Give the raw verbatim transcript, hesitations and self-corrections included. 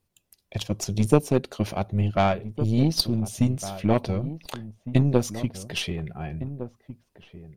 Etwa zu dieser Zeit griff Admiral Yi Sun-sins Flotte in das Kriegsgeschehen ein.